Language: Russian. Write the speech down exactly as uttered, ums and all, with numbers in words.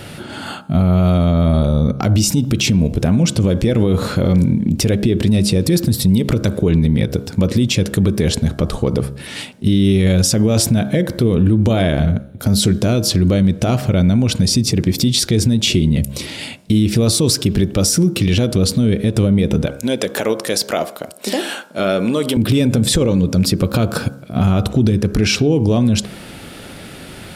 Объяснить почему. Потому что, во-первых, терапия принятия ответственности не протокольный метод, в отличие от ка бэ тэшных подходов. И согласно ЭКТу, любая консультация, любая метафора, она может носить терапевтическое значение. И философские предпосылки лежат в основе этого метода. Но это короткая справка. Да? Многим клиентам все равно, там, типа, как, откуда это пришло. Главное, что